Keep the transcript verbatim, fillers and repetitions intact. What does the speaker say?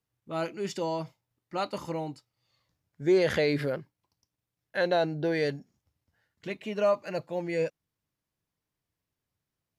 waar ik nu sta, plattegrond, weergeven. En dan doe je, klik je erop en dan kom je